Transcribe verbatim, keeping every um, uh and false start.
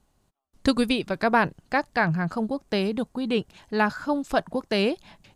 Thưa quý vị và các bạn, các cảng hàng không quốc tế được quy định là không phận quốc tế.